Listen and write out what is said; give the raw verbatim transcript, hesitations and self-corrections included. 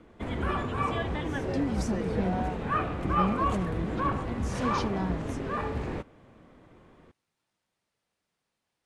Do something and socialize.